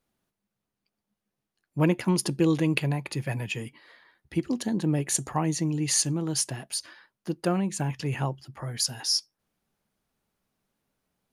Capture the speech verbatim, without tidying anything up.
When it comes to building connective energy, people tend to make surprisingly similar steps that don't exactly help the process.